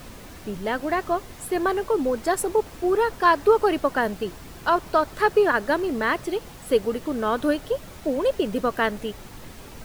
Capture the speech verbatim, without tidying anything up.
पिला गुड़ाक सेमानको मोजा सब पूरा कादुआ करि पकांती आ तथापि आगामी मैच रे से गुडी को न धोइकी पुणी पिंधि पकांती।